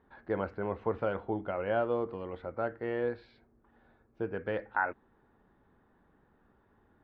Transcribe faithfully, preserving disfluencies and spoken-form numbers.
¿Qué más? Tenemos fuerza del Hulk cabreado, todos los ataques, C T P al...